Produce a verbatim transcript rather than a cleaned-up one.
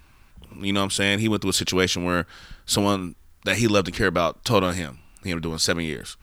You know what I'm saying? He went through a situation where someone that he loved and cared about told on him. He ended up doing seven years.